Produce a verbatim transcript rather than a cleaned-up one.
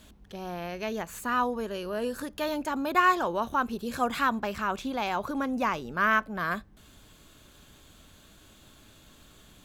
แกแกอย่าเศร้าไปเลยเว้ยคือแกยังจำไม่ได้หรอว่าความผิดที่เขาทำไปคราวที่แล้วคือมันใหญ่มากนะ